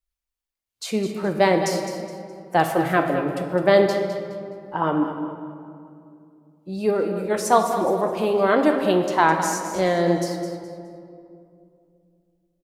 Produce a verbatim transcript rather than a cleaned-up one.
to prevent that from happening, to prevent um, your, yourself from overpaying or underpaying tax and